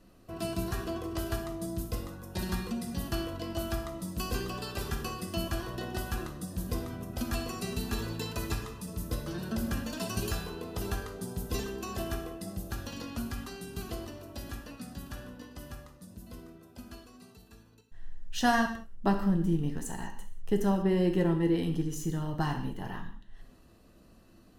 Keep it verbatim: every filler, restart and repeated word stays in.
شب با کندی می گذرد. کتاب گرامر انگلیسی را بر می دارم.